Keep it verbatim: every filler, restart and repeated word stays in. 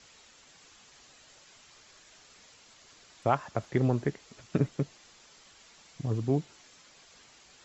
صح، تفكير منطقي. مظبوط.